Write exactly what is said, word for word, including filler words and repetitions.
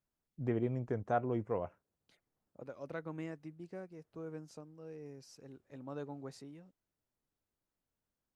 deberían intentarlo y probar. Otra, otra comida típica que estuve pensando es el, el mote con huesillo.